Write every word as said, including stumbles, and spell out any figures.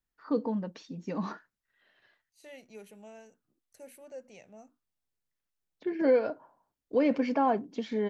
特供的啤酒。是有什么特殊的点吗？就是我也不知道，就是